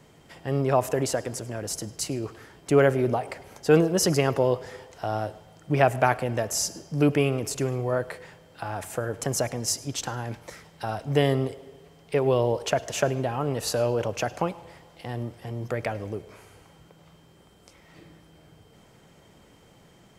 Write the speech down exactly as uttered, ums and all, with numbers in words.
And you'll have thirty seconds of notice to, to do whatever you'd like. So in this example, uh, we have a backend that's looping, it's doing work uh, for ten seconds each time. Uh, then it will check the shutting down, and if so, it'll checkpoint and, and break out of the loop.